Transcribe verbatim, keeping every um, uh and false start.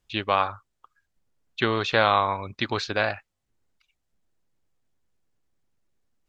对吧？就像帝国时代。